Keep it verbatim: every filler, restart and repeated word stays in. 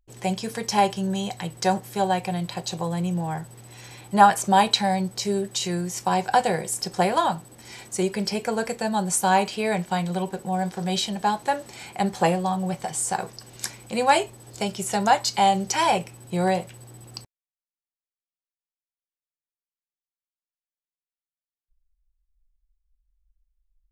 Thank you for tagging me. I don't feel like an untouchable anymore. Now it's my turn to choose five others to play along. So you can take a look at them on the side here and find a little bit more information about them and play along with us. So anyway, thank you so much, and tag, you're it.